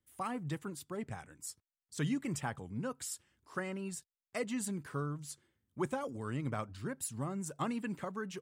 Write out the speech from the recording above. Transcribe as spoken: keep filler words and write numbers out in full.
five different spray patterns, so you can tackle nooks, crannies, edges, and curves without worrying about drips, runs, uneven coverage,